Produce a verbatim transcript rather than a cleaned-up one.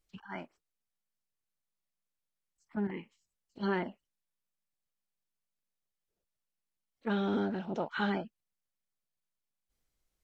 はい。はい。はい。ああ、なるほど。はい。